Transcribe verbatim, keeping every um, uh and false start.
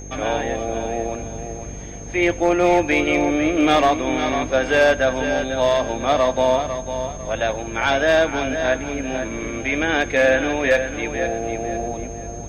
في قلوبهم مرض فزادهم الله مرضا ولهم عذاب أليم بما كانوا يكذبون.